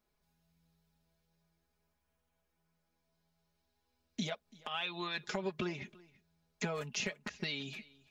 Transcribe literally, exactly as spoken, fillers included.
Yep, I would probably go and check the